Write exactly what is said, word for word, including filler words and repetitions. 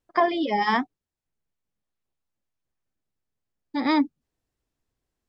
Kali ya. Mm-mm.